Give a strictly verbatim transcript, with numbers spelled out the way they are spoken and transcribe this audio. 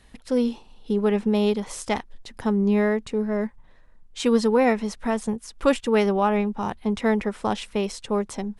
Quickly, he would have made a step to come nearer to her. She was aware of his presence, pushed away the watering pot, and turned her flushed face towards him.